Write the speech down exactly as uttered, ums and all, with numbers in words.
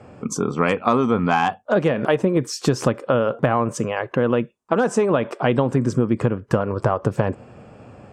right? Other than that, again, I think it's just like a balancing act, right? Like, I'm not saying like I don't think this movie could have done without the fan.